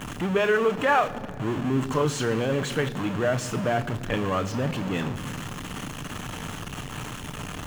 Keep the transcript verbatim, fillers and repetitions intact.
You better look out. Groot moved closer and unexpectedly grasped the back of Penrod's neck again.